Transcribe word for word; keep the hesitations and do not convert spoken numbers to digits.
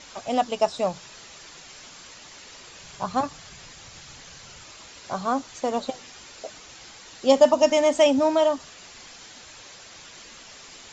en la aplicación. Ajá, ajá, cero cinco. ¿Y este por qué tiene seis números?